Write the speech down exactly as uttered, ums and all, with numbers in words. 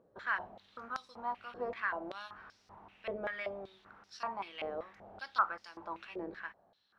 ค่ะคุณพ่อคุณแม่ก็คือถามว่าเป็นมะเร็งขั้นไหนแล้วก็ตอบไปตามตรงแค่นั้นค่ะ